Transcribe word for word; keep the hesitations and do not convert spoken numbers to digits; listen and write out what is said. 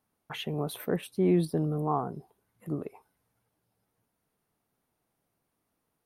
Washing was first used in Milan, Italy.